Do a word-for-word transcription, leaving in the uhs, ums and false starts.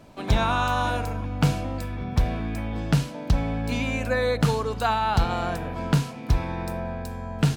Soñar y recordar